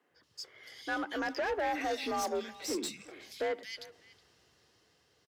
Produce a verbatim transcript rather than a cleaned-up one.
Now, my brother has marbles too, but